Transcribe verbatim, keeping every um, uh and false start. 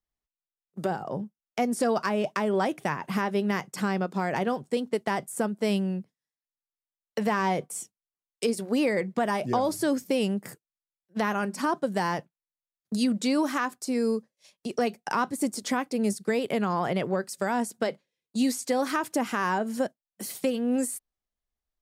Beau. And so I, I like that, having that time apart. I don't think that that's something that is weird, but I yeah. also think that on top of that, you do have to, like, opposites attracting is great and all, and it works for us, but you still have to have things